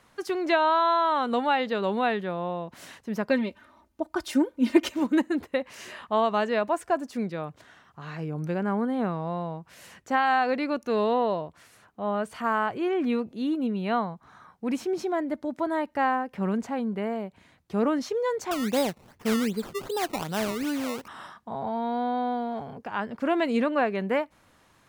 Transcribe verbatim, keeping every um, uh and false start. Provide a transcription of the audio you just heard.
충전 너무 알죠, 너무 알죠. 지금 작가님이 뻑가충 이렇게 보내는데, 어 맞아요, 버스카드 충전. 아, 연배가 나오네요. 자, 그리고 또 어, 사일육이 님이요. 우리 심심한데 뽀뽀나 할까? 결혼 차인데, 결혼 십 년 차인데 저는 이제 심심하지 않아요. 유유. 어, 그러니까, 그러면 이런 거 해야겠는데,